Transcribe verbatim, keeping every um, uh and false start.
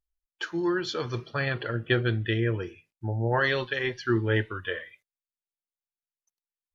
Tours of the plant are given daily, Memorial Day through Labor Day.